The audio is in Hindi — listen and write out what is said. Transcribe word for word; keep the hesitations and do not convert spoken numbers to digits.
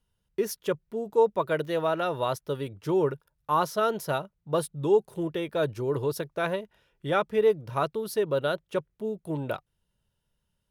इस चप्पू को पकड़ने वाला वास्तविक जोड़ आसान सा बस दो खूंटे का जोड़ हो सकता है या फिर एक धातु से बना चप्पू कुंडा।